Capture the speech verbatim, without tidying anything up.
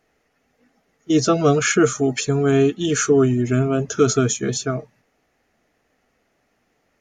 亦曾蒙市府评为艺术与人文特色学校。